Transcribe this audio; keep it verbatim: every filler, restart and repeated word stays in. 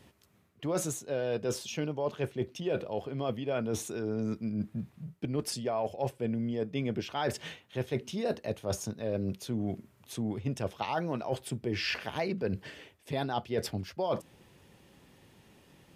Du hast es, äh, das schöne Wort reflektiert auch immer wieder, und das äh, benutze ich ja auch oft, wenn du mir Dinge beschreibst. Reflektiert etwas ähm, zu, zu hinterfragen und auch zu beschreiben, fernab jetzt vom Sport.